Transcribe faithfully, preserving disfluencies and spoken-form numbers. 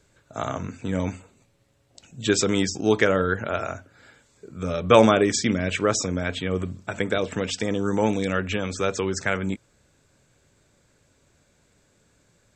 Um, you know, just, I mean, you look at our, uh, the Belmont A C match, wrestling match, you know, the, I think that was pretty much standing room only in our gym. So that's always kind of a neat